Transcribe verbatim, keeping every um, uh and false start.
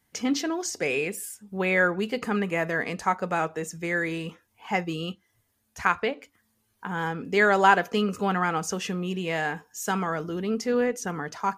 intentional space where we could come together and talk about this very heavy topic. Um, there are a lot of things going around on social media. Some are alluding to it. Some are talking